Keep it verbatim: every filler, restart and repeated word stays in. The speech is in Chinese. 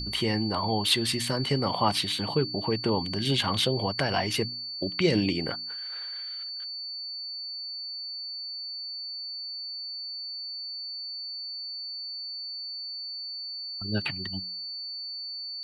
天，然后休息三天的话，其实会不会对我们的日常生活带来一些不便利呢？那肯定。